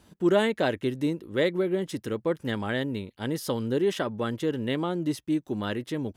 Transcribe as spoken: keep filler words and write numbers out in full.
पुराय कारकिर्दींत वेगवेगळ्या चित्रपट नेमाळ्यांनी आनी सौंदर्य शाबवांचेर नेमान दिसपी कुमारीचें मुख